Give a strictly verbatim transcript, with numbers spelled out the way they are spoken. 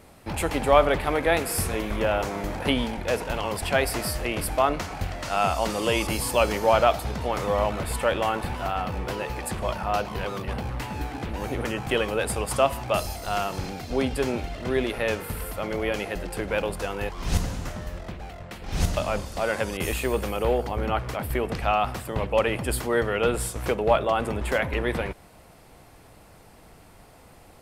Tricky driver to come against. He, um, he as, and on his chase, he's, he spun. Uh, on the lead, he slowed me right up to the point where I almost straight lined, um, and that gets quite hard, you know, when you're when you're dealing with that sort of stuff. But um, we didn't really have. I mean, we only had the two battles down there. I, I don't have any issue with them at all. I mean, I, I feel the car through my body, just wherever it is. I feel the white lines on the track, everything.